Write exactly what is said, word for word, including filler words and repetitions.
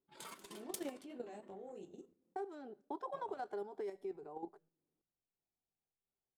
元野球部がやっぱ多い？多分男の子だったら元野球部が多く